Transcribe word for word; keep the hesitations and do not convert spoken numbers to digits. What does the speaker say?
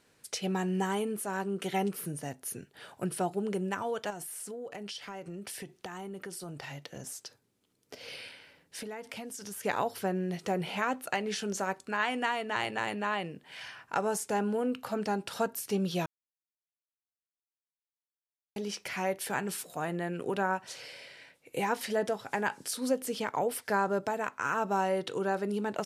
Thema Nein sagen, Grenzen setzen und warum genau das so entscheidend für deine Gesundheit ist. Vielleicht kennst du das ja auch, wenn dein Herz eigentlich schon sagt, nein, nein, nein, nein, nein, aber aus deinem Mund kommt dann trotzdem Ja. Ehrlichkeit für eine Freundin oder ja, vielleicht auch eine zusätzliche Aufgabe bei der Arbeit oder wenn jemand aus